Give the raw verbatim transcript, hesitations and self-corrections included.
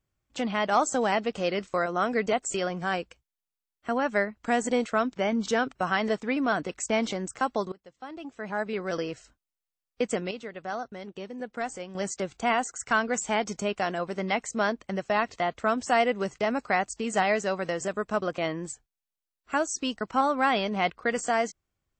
Chin had also advocated for a longer debt ceiling hike. However, President Trump then jumped behind the three-month extensions coupled with the funding for Harvey relief. It's a major development given the pressing list of tasks Congress had to take on over the next month, and the fact that Trump sided with Democrats' desires over those of Republicans. House Speaker Paul Ryan had criticized